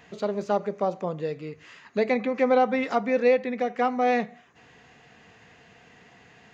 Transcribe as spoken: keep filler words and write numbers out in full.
Service आपके पास पहुंच जाएगी। लेकिन क्योंकि मेरा अभी अभी रेट इनका कम है